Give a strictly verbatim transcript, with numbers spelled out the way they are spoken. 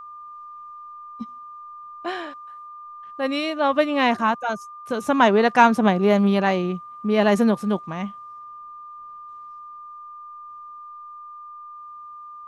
แล้วนี้เราเป็นยังไงคะตอนสสมัยวีรกรรมสมัยเรียนมีอะไรมีอะไรสนุกสนุกไหม